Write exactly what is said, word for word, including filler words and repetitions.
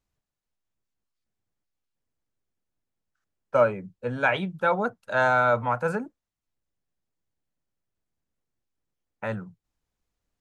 طيب اللعيب دوت آه معتزل. حلو.